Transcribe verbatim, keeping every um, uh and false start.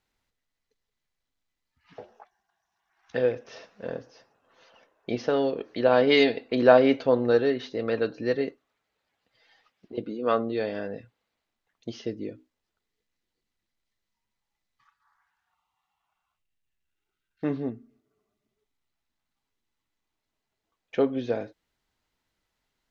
Evet, evet. İnsan o ilahi ilahi tonları, işte melodileri ne bileyim anlıyor yani, hissediyor. Hı hı. Çok güzel.